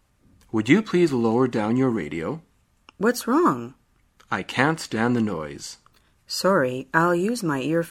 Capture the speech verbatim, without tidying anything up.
Would you please lower down your radio? What's wrong? I can't stand the noise. Sorry, I'll use my earphones.